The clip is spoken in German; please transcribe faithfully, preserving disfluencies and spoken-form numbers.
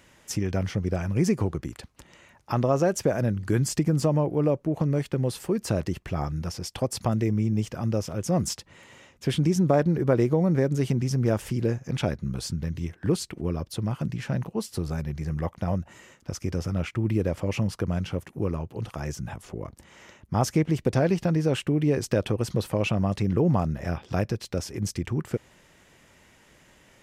Ziel dann schon wieder ein Risikogebiet. Andererseits, wer einen günstigen Sommerurlaub buchen möchte, muss frühzeitig planen. Das ist trotz Pandemie nicht anders als sonst. Zwischen diesen beiden Überlegungen werden sich in diesem Jahr viele entscheiden müssen. Denn die Lust, Urlaub zu machen, die scheint groß zu sein in diesem Lockdown. Das geht aus einer Studie der Forschungsgemeinschaft Urlaub und Reisen hervor. Maßgeblich beteiligt an dieser Studie ist der Tourismusforscher Martin Lohmann. Er leitet das Institut für